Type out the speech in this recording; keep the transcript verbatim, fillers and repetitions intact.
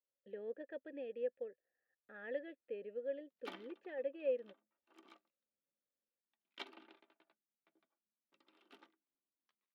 ലോകകപ്പ് നേടിയപ്പോൾ ആളുകൾ തെരുവുകളിൽ തുള്ളിച്ചാടുകയായിരുന്നു.